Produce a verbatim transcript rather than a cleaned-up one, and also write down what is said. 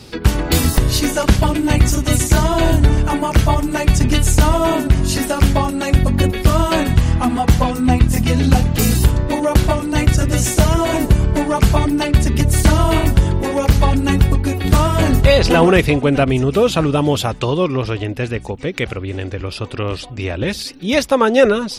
She's up all night to the sun. I'm up all night to get some. She's up all night for good fun. I'm up all night to get lucky. We're up all night to the sun. We're up all night to get some. We're up all night for good fun. Es la una y cincuenta minutos. Saludamos a todos los oyentes de COPE que provienen de los otros diales. Y esta mañana